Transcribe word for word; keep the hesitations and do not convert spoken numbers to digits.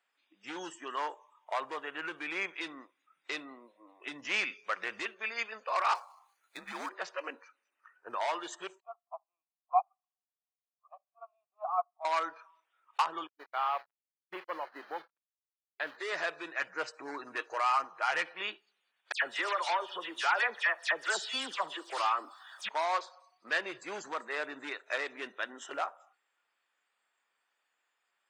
Jews, you know, although they didn't believe in, in Injil, but they did believe in Torah, in the Old Testament. And all the scriptures of the prophets, they are called Ahlul Kitab, people of the book, and they have been addressed to in the Quran directly, and they were also the direct addressees of the Quran, because many Jews were there in the Arabian Peninsula.